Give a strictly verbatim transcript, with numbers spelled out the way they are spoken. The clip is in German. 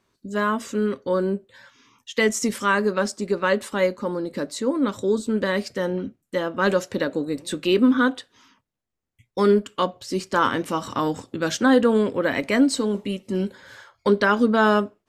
werfen und stellst die Frage, was die gewaltfreie Kommunikation nach Rosenberg denn der Waldorfpädagogik zu geben hat und ob sich da einfach auch Überschneidungen oder Ergänzungen bieten. Und darüber